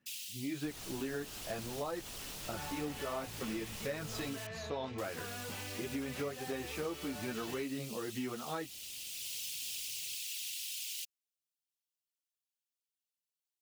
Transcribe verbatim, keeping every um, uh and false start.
Music, lyrics, and life, a field guide for the advancing songwriter. If you enjoyed today's show, please give it a rating or review on iTunes.